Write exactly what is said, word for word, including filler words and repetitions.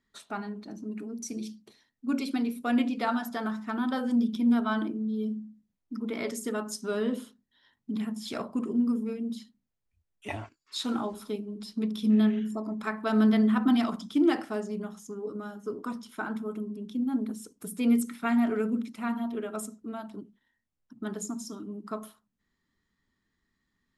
spannend, also mit umziehen. Ich, gut, ich meine, die Freunde, die damals da nach Kanada sind, die Kinder waren irgendwie, gut, der Älteste war zwölf und der hat sich auch gut umgewöhnt. Ja. Schon aufregend mit Kindern vor kompakt, weil man dann hat man ja auch die Kinder quasi noch so immer so, oh Gott, die Verantwortung mit den Kindern, dass das denen jetzt gefallen hat oder gut getan hat oder was auch immer, dann hat man das noch so im Kopf.